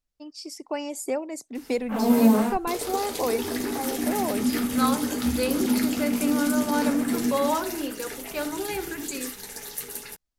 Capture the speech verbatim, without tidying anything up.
A gente se conheceu nesse primeiro dia e nunca mais se largou, e a gente tá aí até hoje. Nossa, gente, você tem uma memória muito boa, amiga, porque eu não lembro disso.